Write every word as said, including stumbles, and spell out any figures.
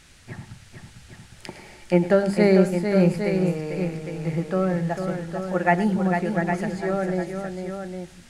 Entonces, este, este, desde todos los organismos y organizaciones,